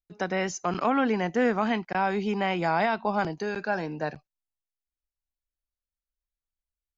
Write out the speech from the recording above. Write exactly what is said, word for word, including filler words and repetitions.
töötades on oluline töövahend ka ühine ja ajakohane töökalender.